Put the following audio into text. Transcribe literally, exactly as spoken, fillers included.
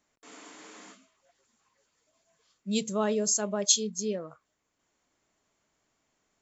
не твое собачье дело